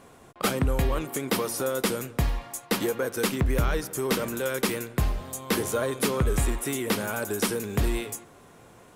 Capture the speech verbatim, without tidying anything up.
I know one thing for certain, you better keep your eyes peeled, I'm lurking. Cause I told the city in Addison Lee